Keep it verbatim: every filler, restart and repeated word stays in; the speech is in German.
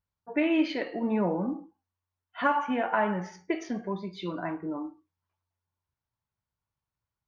Die Europäische Union hat hier eine Spitzenposition eingenommen.